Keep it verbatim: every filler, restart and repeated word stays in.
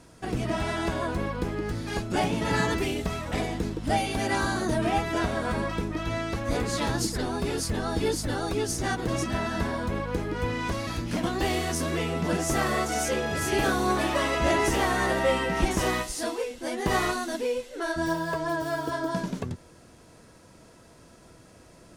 Blame it on the beat and blame it on the rhythm. There's just no use, no use, no use stopping us now. Come on, misery, what a sight to see. It's the only way that it's gotta be. Can't stop, so we blame it on the beat, my love.